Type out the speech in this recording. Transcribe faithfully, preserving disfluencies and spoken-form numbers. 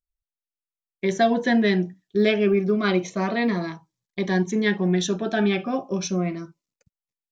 Ezagutzen den lege bildumarik zaharrena da, eta antzinako Mesopotamiako osoena.